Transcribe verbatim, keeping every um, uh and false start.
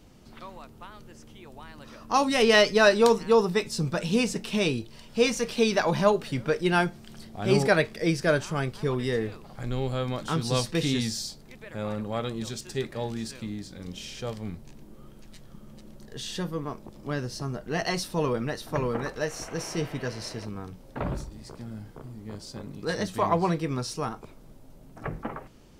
Oh, I found this key a while ago. Oh yeah, yeah, yeah. You're you're the victim, but here's a key. Here's a key that will help you. But you know, know he's gonna he's gonna try and kill you. I know how much I'm you love suspicious. keys, Helen. Why don't you just take all these keys and shove them? Shove them up where the sun. Let, let's follow him. Let's follow him. Let, let's let's see if he does a scissor man. He's, he's gonna he's gonna send you. Let's. I want to give him a slap.